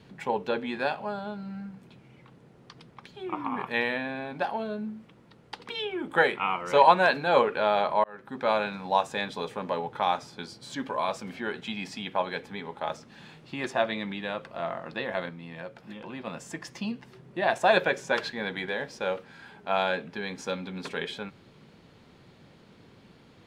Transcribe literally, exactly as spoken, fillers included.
Control W that one. Uh-huh. And that one. Great. Right. So on that note, uh, our group out in Los Angeles run by Wakas is super awesome. If you're at G D C, you probably got to meet Wakas. He is having a meetup, uh, or they are having a meetup, yeah. I believe on the sixteenth. Yeah, Side Effects is actually going to be there, so uh, doing some demonstration.